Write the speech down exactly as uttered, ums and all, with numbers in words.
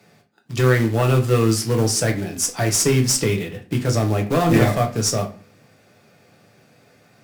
during one of those little segments, I save stated because I'm like, well, I'm yeah. going to fuck this up.